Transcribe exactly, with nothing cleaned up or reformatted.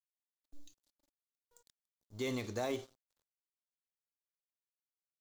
Денег дай.